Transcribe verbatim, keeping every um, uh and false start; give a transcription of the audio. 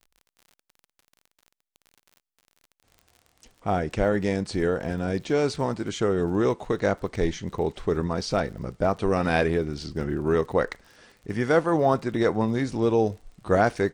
Hi, Cary Gans here, and I just wanted to show you a real quick application called Twitter My Site. I'm about to run out of here. This is going to be real quick. If you've ever wanted to get one of these little graphic